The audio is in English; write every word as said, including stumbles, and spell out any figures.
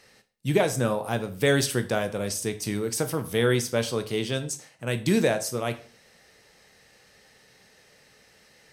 You guys know I have a very strict diet that I stick to, except for very special occasions. And I do that so that I